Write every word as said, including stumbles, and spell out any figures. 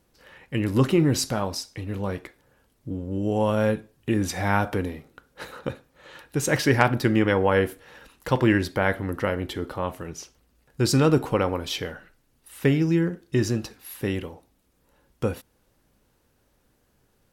and you're looking at your spouse and you're like, what is happening? This actually happened to me and my wife a couple years back when we were driving to a conference. There's another quote I want to share. Failure isn't fatal, but